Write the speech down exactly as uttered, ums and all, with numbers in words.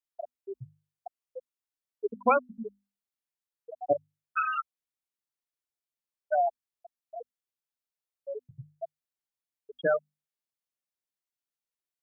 The question is,